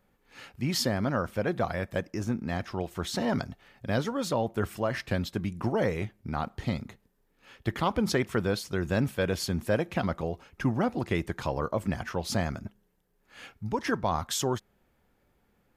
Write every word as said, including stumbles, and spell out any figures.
These salmon are fed a diet that isn't natural for salmon, and as a result, their flesh tends to be gray, not pink. To compensate for this, they're then fed a synthetic chemical to replicate the color of natural salmon. ButcherBox sources